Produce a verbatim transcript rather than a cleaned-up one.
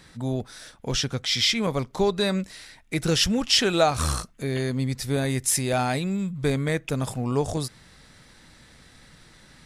גור עושק הקשישים, אבל קודם, התרשמות שלך אה, ממתווה היציאה, האם באמת אנחנו לא חוזרים